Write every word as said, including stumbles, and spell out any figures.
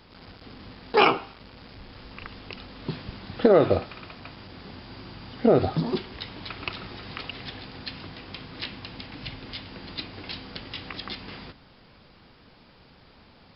편하다. 편하다.